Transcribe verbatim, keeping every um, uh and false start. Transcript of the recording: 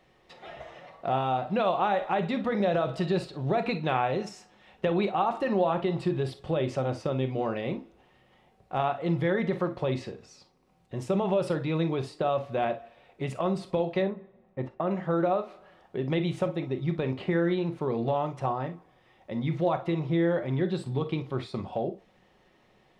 Uh, no, I, I do bring that up to just recognize that we often walk into this place on a Sunday morning uh, in very different places. And some of us are dealing with stuff that is unspoken, it's unheard of. It may be something that you've been carrying for a long time, and you've walked in here and you're just looking for some hope.